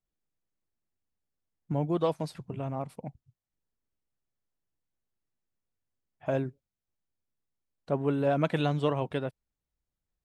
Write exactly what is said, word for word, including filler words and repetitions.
موجود اه في مصر كلها، انا عارفه اه. حلو. طب والاماكن اللي هنزورها وكده؟